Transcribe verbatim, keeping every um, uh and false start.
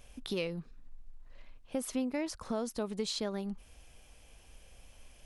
Thank you. His fingers closed over the shilling.